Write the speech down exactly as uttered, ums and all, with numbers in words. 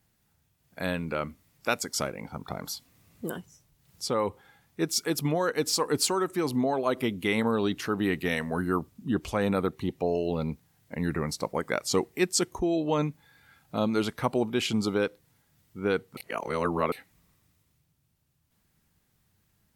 And um, that's exciting sometimes. Nice. So it's it's more it's it sort of feels more like a gamerly trivia game where you're you're playing other people and, and you're doing stuff like that. So it's a cool one. Um, there's a couple of editions of it that yeah, are running.